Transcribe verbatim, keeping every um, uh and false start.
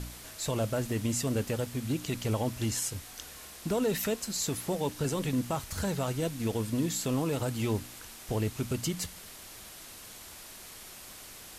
sur la base des missions d'intérêt public qu'elles remplissent. Dans les faits, ce fonds représente une part très variable du revenu selon les radios. Pour les plus petites,